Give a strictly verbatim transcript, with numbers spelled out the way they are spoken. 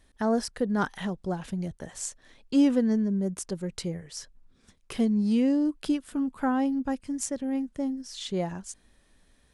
Alice could not help laughing at this, even in the midst of her tears. "Can you keep from crying by considering things?" she asked.